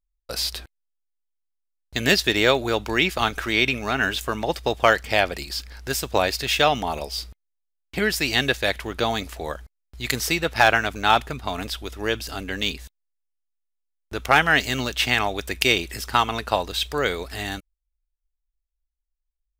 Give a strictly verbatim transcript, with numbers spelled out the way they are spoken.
list. In this video, we'll brief on creating runners for multiple part cavities. This applies to shell models. Here's the end effect we're going for. You can see the pattern of knob components with ribs underneath. The primary inlet channel with the gate is commonly called a sprue, and